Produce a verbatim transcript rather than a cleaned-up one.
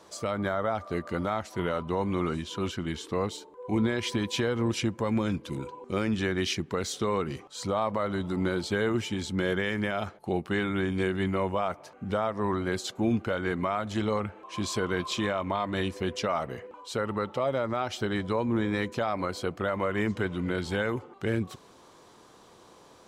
Să ne arată că nașterea Domnului Iisus Hristos unește cerul și pământul, îngerii și păstorii, slava lui Dumnezeu și smerenia copilului nevinovat, darurile scumpe ale magilor și sărăcia mamei Fecioare. Sărbătoarea nașterii Domnului ne cheamă să preamărim pe Dumnezeu pentru